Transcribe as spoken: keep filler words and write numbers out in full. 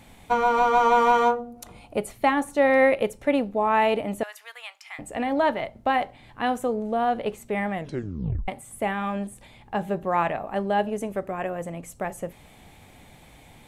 It's faster, it's pretty wide, and so it's really intense, and I love it. But I also love experimenting at sounds of vibrato. I love using vibrato as an expressive